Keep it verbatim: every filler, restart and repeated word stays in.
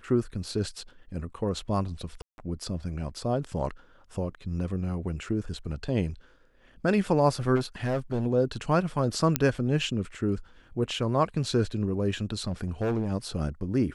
Truth consists in a correspondence of thought with something outside thought. Thought can never know when truth has been attained. Many philosophers have been led to try to find some definition of truth which shall not consist in relation to something wholly outside belief.